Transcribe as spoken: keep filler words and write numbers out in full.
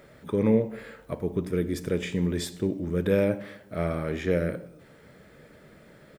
výkonu a pokud v registračním listu uvede, že